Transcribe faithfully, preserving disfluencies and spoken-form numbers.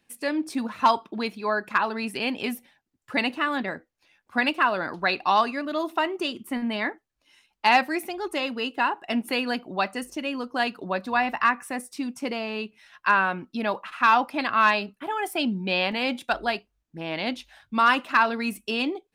system to help with your calories in is print a calendar. Print a calendar. Write all your little fun dates in there. Every single day, wake up and say, like, what does today look like? What do I have access to today? Um, you know, how can I, I don't want to say manage, but like manage my calories in